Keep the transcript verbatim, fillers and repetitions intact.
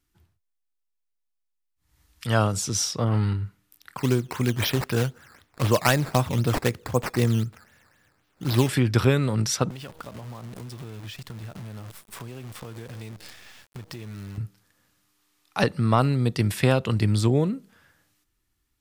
Ja, es ist, ähm, coole coole Geschichte. Also einfach und da steckt trotzdem so viel drin und es hat mich auch gerade noch mal an unsere Geschichte, und die hatten wir in 'ner vorherigen Folge erwähnt, mit dem alten Mann mit dem Pferd und dem Sohn.